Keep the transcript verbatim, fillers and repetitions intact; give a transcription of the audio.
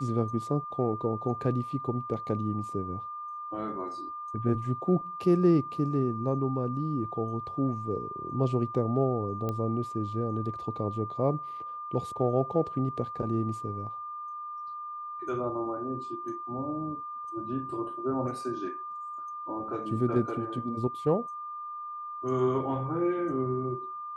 six virgule cinq qu'on qu'on- qu'on qualifie comme hyperkaliémie sévère. Ouais, vas-y. Eh ben, du coup, quelle est, quelle est l'anomalie qu'on retrouve euh, majoritairement euh, dans un E C G, un électrocardiogramme, lorsqu'on rencontre une hyperkaliémie sévère? Quelle anomalie, typiquement, vous dites de retrouver en E C G, en cas Tu veux des, tu, tu d'hypercalémie. veux des options? Euh, en vrai, euh,